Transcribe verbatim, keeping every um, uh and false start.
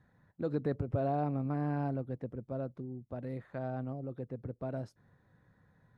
Lo que te prepara mamá, lo que te prepara tu pareja, ¿no? Lo que te preparas